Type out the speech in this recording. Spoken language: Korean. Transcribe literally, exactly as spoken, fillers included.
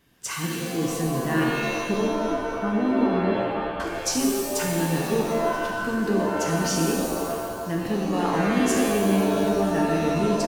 잘 듣고 있습니다. 또 어머니와 집 장만하고 조금도 잠시 남편과 없는 사이에 이루어 나가려니